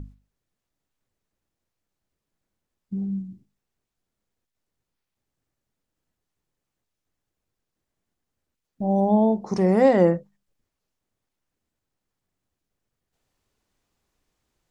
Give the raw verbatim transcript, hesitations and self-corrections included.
음, 어, 그래.